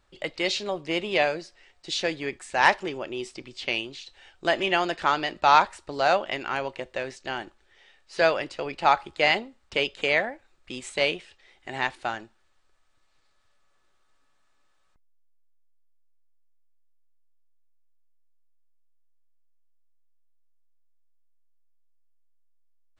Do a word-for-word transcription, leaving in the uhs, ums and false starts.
additional videos to show you exactly what needs to be changed, let me know in the comment box below and I will get those done. So until we talk again, take care, be safe, and have fun.